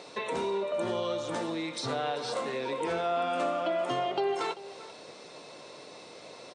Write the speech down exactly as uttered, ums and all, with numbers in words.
του κόσμου η ξαστεριά.